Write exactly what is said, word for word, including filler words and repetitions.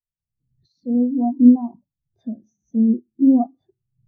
Say what not, say what.